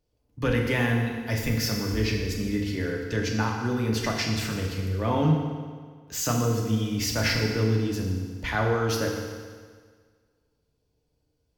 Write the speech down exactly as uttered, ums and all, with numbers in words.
But again, I think some revision is needed here. There's not really instructions for making your own. Some of the special abilities and powers that